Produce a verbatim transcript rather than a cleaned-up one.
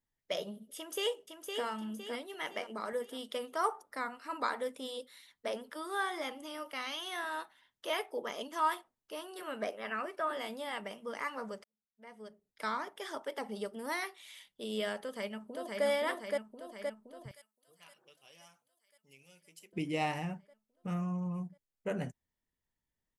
Bạn xem xét, xem xét, còn nếu như mà bạn bỏ được thì càng tốt, còn không bỏ được thì bạn cứ ờ, làm theo cái ờ, kế hoạch của bạn thôi. Cái nhưng mà bạn đã nói với tôi là như là bạn vừa ăn và vừa và vừa có kết hợp với tập thể dục nữa á, thì ờ, tôi thấy nó cũng tôi ok thấy nó đó, tôi thấy nó cũng ok, tôi thấy tôi thấy uh, những cái chiếc pizza á, nó rất là